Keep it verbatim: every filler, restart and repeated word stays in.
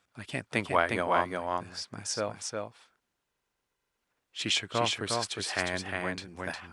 I can't think I can't why think I go why on, I go on like this myself. myself. She shook she off her sister's hand and went into the house.